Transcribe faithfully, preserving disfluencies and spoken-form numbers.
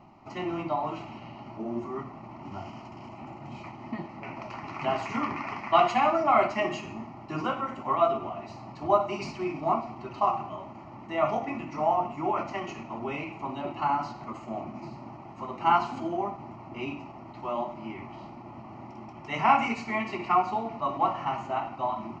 ten million dollars overnight. That's true. By channeling our attention, deliberate or otherwise, to what these three want to talk about, they are hoping to draw your attention away from their past performance for the past four, eight, twelve years. They have the experience in counsel, but what has that gotten